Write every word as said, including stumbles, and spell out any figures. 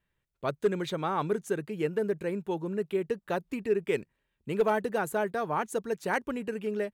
பத்து நிமிஷமா அம்ரித்சருக்கு எந்தெந்த ட்ரெயின் போகும்னு கேட்டு கத்திட்டு இருக்கேன், நீங்க பாட்டுக்கு அசால்ட்டா வாட்ஸ்ஆப்ல சேட் பண்ணிட்டு இருக்கீங்களே!